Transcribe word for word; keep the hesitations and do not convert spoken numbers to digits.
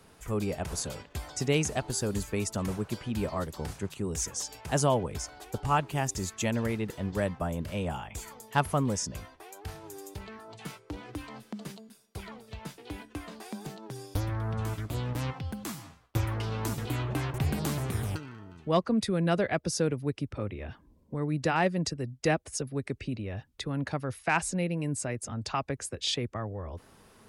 Podia episode. Today's episode is based on the Wikipedia article Draculisis. As always, the podcast is generated and read by an A I. Have fun listening. Welcome to another episode of Wikipodia, where we dive into the depths of Wikipedia to uncover fascinating insights on topics that shape our world.